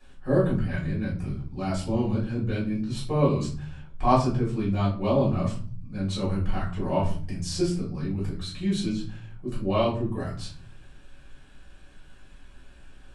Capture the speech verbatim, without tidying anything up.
Her companion at the last moment had been indisposed, positively not well enough, and so had packed her off insistently with excuses, with wild regrets.